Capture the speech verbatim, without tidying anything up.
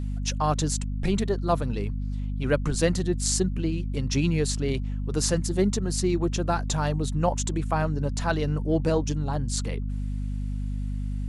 Each artist painted it lovingly. He represented it simply, ingeniously, with a sense of intimacy which at that time was not to be found in Italian or Belgian landscape.